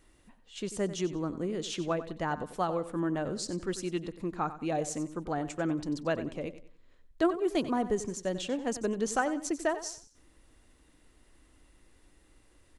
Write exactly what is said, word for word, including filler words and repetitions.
she said jubilantly as she wiped a dab of flour from her nose and proceeded to concoct the icing for Blanche Remington's wedding cake. "Don't you think my business venture has been a decided success?"